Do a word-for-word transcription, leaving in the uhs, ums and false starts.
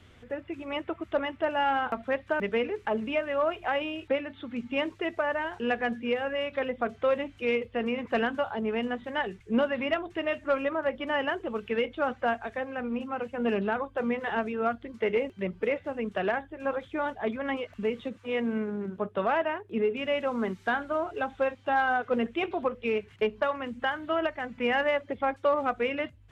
Hacer seguimiento justamente a la oferta de pellets. Al día de hoy hay pellets suficiente para la cantidad de calefactores que se han ido instalando a nivel nacional. No debiéramos tener problemas de aquí en adelante, porque de hecho hasta acá en la misma región de los lagos también ha habido harto interés de empresas de instalarse en la región. Hay una, de hecho, aquí en Puerto Vara, y debiera ir aumentando la oferta con el tiempo, porque está aumentando la cantidad de artefactos a pellets